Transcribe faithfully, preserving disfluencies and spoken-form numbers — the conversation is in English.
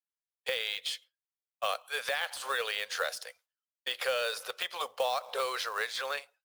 page, uh, that's really interesting because the people who bought Doge originally,